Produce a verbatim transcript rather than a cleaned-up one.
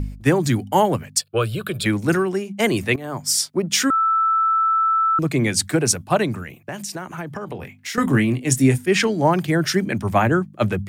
They'll do all of it, while you could do literally anything else. With True looking as good as a putting green, that's not hyperbole. TruGreen is the official lawn care treatment provider of the